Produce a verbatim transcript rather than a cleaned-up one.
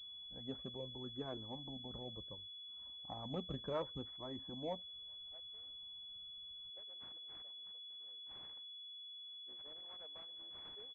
Если бы он был идеальным, он был бы роботом. А мы прекрасны в своих эмоциях.